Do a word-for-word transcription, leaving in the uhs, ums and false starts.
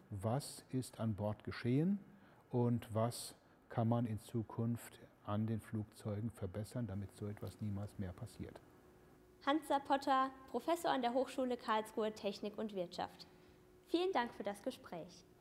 was ist an Bord geschehen und was kann man in Zukunft an den Flugzeugen verbessern, damit so etwas niemals mehr passiert. Hans Sapotta, Professor an der Hochschule Karlsruhe Technik und Wirtschaft. Vielen Dank für das Gespräch.